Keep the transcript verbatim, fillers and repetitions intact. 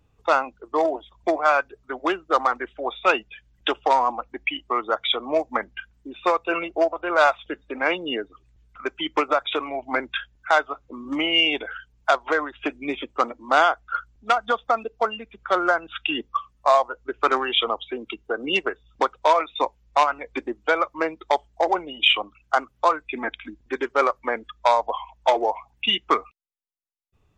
thank those who had the wisdom and the foresight to form the People's Action Movement. Certainly over the last fifty-nine years, the People's Action Movement has made a very significant mark, not just on the political landscape of the Federation of Saint Kitts and Nevis, but also on the development of our nation and ultimately the development of our people.